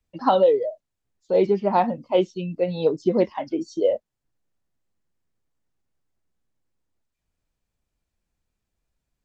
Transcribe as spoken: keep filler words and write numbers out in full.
健康的人，所以就是还很开心跟你有机会谈这些。